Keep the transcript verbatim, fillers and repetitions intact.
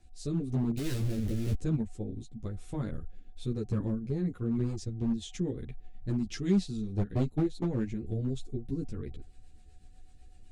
Some of them again have been metamorphosed by fire, so that their organic remains have been destroyed, and the traces of their aqueous origin almost obliterated.